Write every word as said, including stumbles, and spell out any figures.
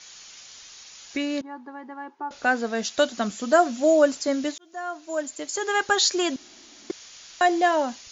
Вперед, давай, давай, показывай, что ты там с удовольствием, без удовольствия. Все, давай, пошли. Аля.